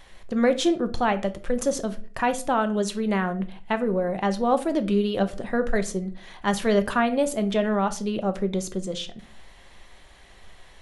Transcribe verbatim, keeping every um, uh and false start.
The merchant replied that the princess of Khaistan was renowned everywhere, as well for the beauty of her person as for the kindness and generosity of her disposition.